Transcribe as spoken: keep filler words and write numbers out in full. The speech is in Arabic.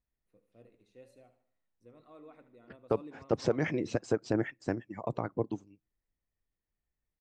فرق شاسع. زمان اه الواحد يعني انا طب بصلي طب معاهم طبعا. سامحني س- س- سامحني سامحني هقطعك برضو في